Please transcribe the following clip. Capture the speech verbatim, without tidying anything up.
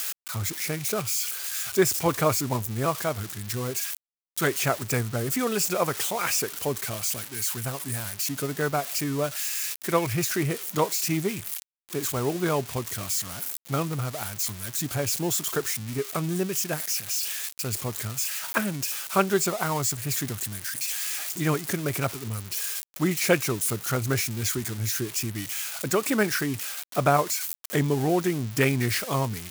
how has it changed us? This podcast is one from the archive. I hope you enjoy it. Great chat with David Berry. If you want to listen to other classic podcasts like this without the ads, you've got to go back to uh, good old history hit dot t v. It's where all the old podcasts are at. None of them have ads on there because you pay a small subscription. You get unlimited access to those podcasts and hundreds of hours of history documentaries. You know what? You couldn't make it up at the moment. We scheduled for transmission this week on History at T V a documentary about a marauding Danish army